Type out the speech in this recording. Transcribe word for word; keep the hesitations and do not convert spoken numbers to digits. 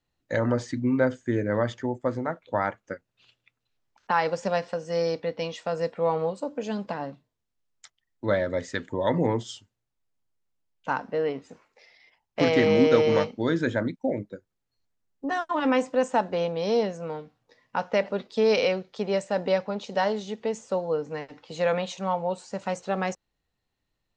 É uma segunda-feira. Eu acho que eu vou fazer na quarta. Tá, e você vai fazer, pretende fazer pro almoço ou pro jantar? Ué, vai ser pro almoço. Tá, beleza. Porque muda alguma É, coisa? Já me conta. Não, é mais para saber mesmo, até porque eu queria saber a quantidade de pessoas, né? Porque geralmente no almoço você faz para mais.